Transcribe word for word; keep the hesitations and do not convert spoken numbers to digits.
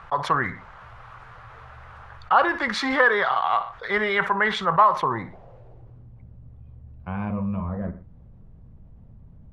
Tariq. I didn't think she had a, uh, any information about Tariq. I don't know. I got